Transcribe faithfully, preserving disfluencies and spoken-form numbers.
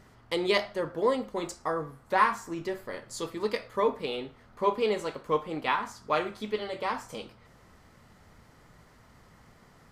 and yet their boiling points are vastly different. So if you look at propane, propane is like a propane gas. Why do we keep it in a gas tank?